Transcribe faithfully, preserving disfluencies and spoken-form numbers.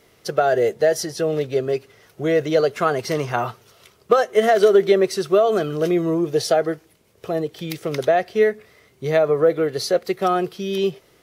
That's about it. That's its only gimmick with the electronics anyhow. But it has other gimmicks as well, and let me remove the Cyber Planet key from the back here. You have a regular Decepticon key,